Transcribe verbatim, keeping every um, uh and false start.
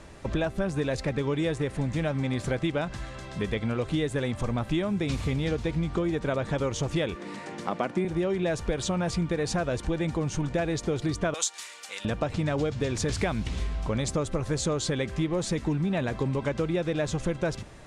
Plazas de las categorías de función administrativa, de tecnologías de la información, de ingeniero técnico y de trabajador social. A partir de hoy, las personas interesadas pueden consultar estos listados en la página web del SESCAM. Con estos procesos selectivos se culmina la convocatoria de las ofertas